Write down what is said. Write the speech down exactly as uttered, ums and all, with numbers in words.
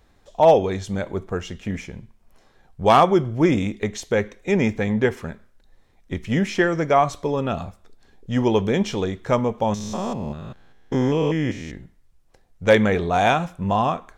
always met with persecution. Why would we expect anything different? If you share the gospel enough, you will eventually come upon someone who will use you. They may laugh, mock,